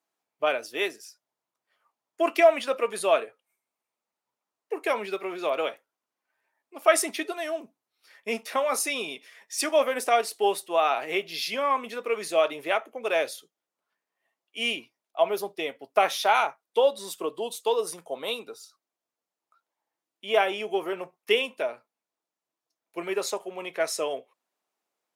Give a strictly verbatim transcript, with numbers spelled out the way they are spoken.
várias vezes. Por que uma medida provisória? Por que uma medida provisória? Ué, não faz sentido nenhum. Então, assim, se o governo estava disposto a redigir uma medida provisória, enviar para o Congresso e, ao mesmo tempo, taxar todos os produtos, todas as encomendas, e aí o governo tenta, por meio da sua comunicação,